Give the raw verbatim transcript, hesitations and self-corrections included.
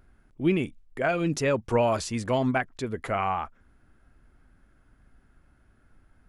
Winnie, go and tell Price he's gone back to the car.